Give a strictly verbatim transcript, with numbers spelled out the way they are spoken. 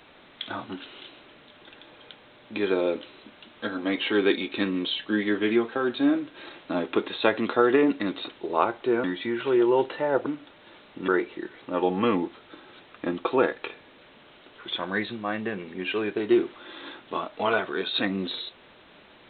um, get a or make sure that you can screw your video cards in. Now I put the second card in and it's locked in. There's usually a little tab right here that'll move and click. For some reason mine didn't. Usually they do. But whatever, this thing's